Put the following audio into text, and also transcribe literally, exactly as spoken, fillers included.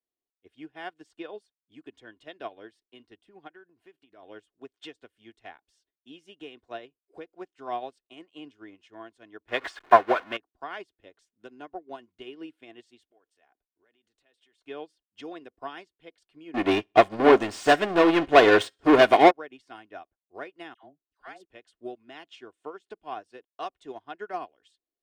If you have the skills, you can turn ten dollars into two hundred fifty dollars with just a few taps. Easy gameplay, quick withdrawals, and injury insurance on your picks are what make Prize Picks the number one daily fantasy sports app. Ready to test your skills? Join the Prize Picks community of more than seven million players who have already signed up. Right now, Prize Picks will match your first deposit up to one hundred dollars.